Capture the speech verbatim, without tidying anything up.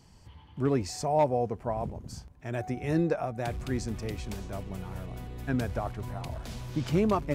really solve all the problems. And at the end of that presentation in Dublin, Ireland, I met Doctor Power. He came up and